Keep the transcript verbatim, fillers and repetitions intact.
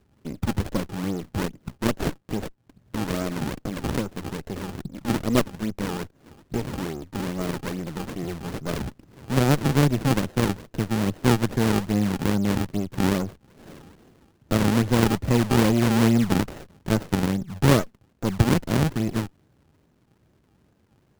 and people start to know, like, what this environment on the surface, like, I'm not deeper this year doing around at the university is just like, no, I'm glad you said that, so, because, you know, Silvertail being and everything else, um, it's already paid the eighty million bucks, that's fine, but the black athlete is